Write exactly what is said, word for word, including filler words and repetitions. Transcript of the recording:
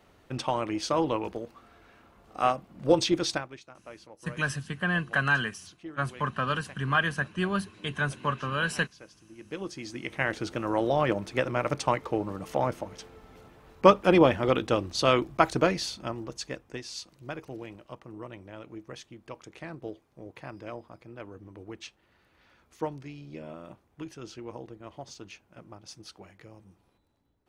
entirely soloable. Uh, once you've established that base of Se clasifican en canales, transportadores primarios activos y transportadores secundarios. The abilities that your character is going to rely on to get them out of a tight corner in a firefight. But anyway, I got it done. So back to base, and let's get this medical wing up and running now that we've rescued Doctor Campbell, or Candell, I can never remember which, from the uh, looters who were holding her hostage at Madison Square Garden.